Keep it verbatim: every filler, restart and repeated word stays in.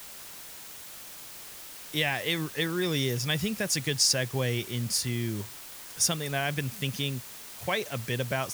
Yeah, it, it really is. And I think that's a good segue into something that I've been thinking quite a bit about